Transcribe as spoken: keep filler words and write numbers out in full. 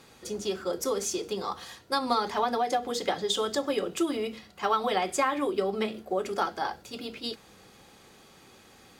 经济合作协定哦，那么台湾的外交部是表示说，这会有助于台湾未来加入由美国主导的 T P P。